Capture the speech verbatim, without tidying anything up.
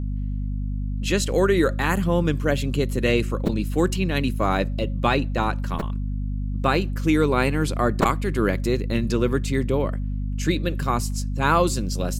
Just order your at-home impression kit today for only fourteen ninety-five at Byte dot com. Byte clear liners are doctor-directed and delivered to your door. Treatment costs thousands less